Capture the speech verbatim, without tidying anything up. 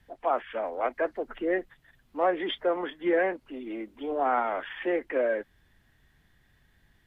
preocupação, até porque nós estamos diante de uma seca